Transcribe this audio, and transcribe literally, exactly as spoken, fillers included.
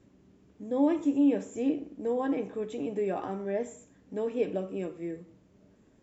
no one kicking your seat no one encroaching into your armrests no head blocking your view